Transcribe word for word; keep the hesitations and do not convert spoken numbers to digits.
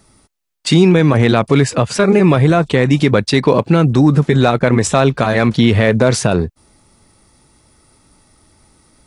चीन में महिला पुलिस अफसर ने महिला कैदी के बच्चे को अपना दूध पिलाकर मिसाल कायम की है। दरअसल